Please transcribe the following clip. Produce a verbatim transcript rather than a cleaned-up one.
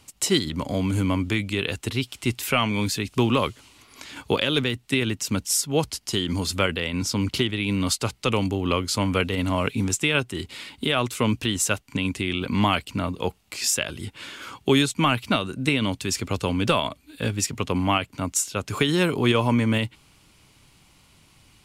team om hur man bygger ett riktigt framgångsrikt bolag. Och Elevate är lite som ett SWAT-team hos Verdane som kliver in och stöttar de bolag som Verdane har investerat i, i allt från prissättning till marknad och sälj. Och just marknad, det är något vi ska prata om idag. Vi ska prata om marknadsstrategier och jag har med mig